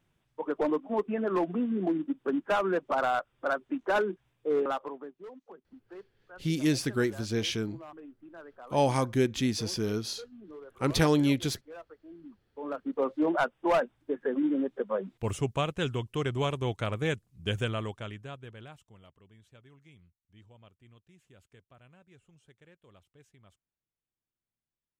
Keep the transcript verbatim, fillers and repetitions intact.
porque cuando tú no tienes lo mínimo indispensable para practicar eh, la profesión, pues usted... He is the great physician. Oh, how good Jesus is. I'm telling you, just... Por su parte, el doctor Eduardo Cardet, desde la localidad de Velasco, en la provincia de Holguín, dijo a Martín Noticias que para nadie es un secreto las pésimas